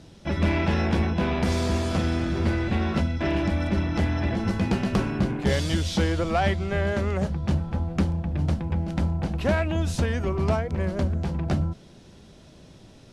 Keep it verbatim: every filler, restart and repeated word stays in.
Can you see the lightning? Can you see the lightning?